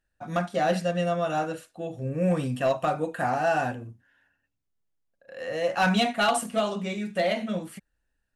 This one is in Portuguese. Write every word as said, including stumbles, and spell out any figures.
A maquiagem da minha namorada ficou ruim, que ela pagou caro. É, a minha calça que eu aluguei e o terno